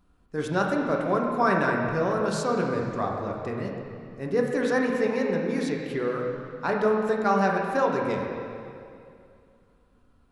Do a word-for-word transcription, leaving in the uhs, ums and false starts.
There's nothing but one quinine pill and a soda mint drop left in it, and if there's anything in the music cure, I don't think I'll have it filled again.